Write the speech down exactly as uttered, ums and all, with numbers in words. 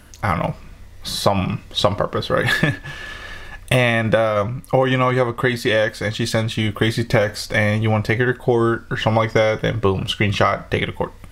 I don't know, some some purpose, right? And um, or you know, you have a crazy ex and she sends you crazy text and you want to take her to court or something like that, then boom, screenshot, take it to court.